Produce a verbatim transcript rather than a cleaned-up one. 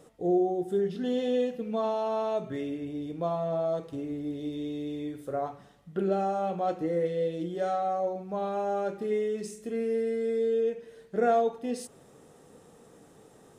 O filhos de Mabima Kifra, Blamate Yaumatistri, Rauktis.